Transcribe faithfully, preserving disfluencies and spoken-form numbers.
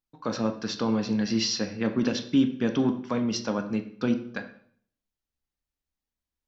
Kokka saates toome sinna sisse ja kuidas Piip ja Tuut valmistavad neid toite.